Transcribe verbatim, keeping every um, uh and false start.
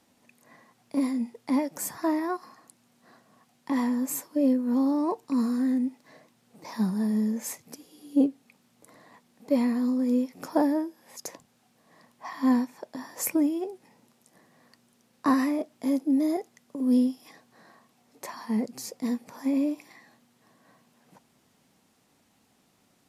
and exhale as we roll on pillows deep, barely closed, half asleep. I admit we touch and play.